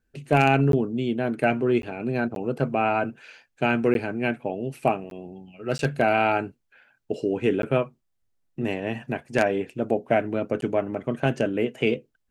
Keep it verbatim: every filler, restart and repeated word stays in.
การนู่นนี่นั่นการบริหารงานของรัฐบาลการบริหารงานของฝั่งราชการโอ้โหเห็นแล้วก็แหมหนักใจระบบการเมืองปัจจุบันมันค่อนข้างจะเละเทะ